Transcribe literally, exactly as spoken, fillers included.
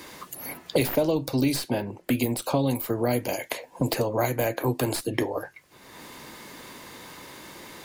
A fellow policeman begins calling for Ryback until Ryback opens the door.